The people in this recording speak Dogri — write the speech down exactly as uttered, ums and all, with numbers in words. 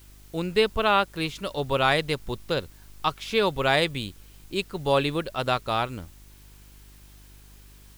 उं'दे भ्राऽ कृष्ण ओबराय दे पुत्तर अक्षय ओबराय बी इक बालीवुड अदाकार न।